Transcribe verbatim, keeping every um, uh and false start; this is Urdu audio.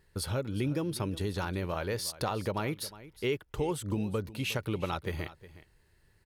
مظہر لنگم سمجھے جانے والے اسٹالگمائٹس ایک ٹھوس گنبد کی شکل بناتے ہیں۔